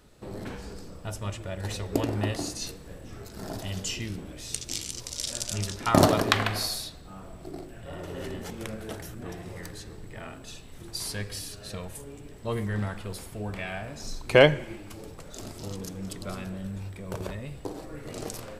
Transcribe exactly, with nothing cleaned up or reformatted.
That's much better. So one missed and twos. These are power weapons. Here, so we got six. So Logan Grimnar kills four guys. Okay. So four wounds your Diamond go away.